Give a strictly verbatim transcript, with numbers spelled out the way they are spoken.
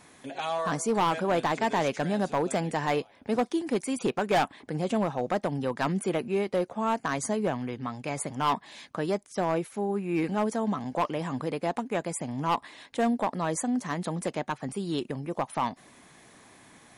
彭斯話佢為大家帶嚟咁樣嘅保證，就係美國堅決支持北約，並且將會毫不動搖咁致力於對跨大西洋聯盟嘅承諾。佢一再呼籲歐洲盟國履行佢哋嘅北約嘅承諾，將國內生產總值嘅百分之二用於國防。